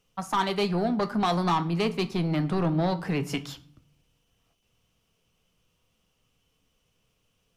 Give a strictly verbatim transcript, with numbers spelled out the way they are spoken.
Hastanede yoğun bakıma alınan milletvekilinin durumu kritik.